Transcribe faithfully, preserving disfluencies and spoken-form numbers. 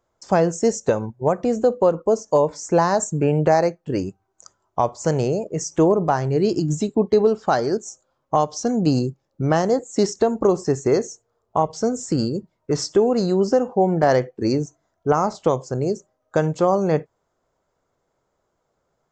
File system. What is the purpose of slash bin directory? Option A, store binary executable files. Option B, manage system processes. Option C, store user home directories. Last option is control net.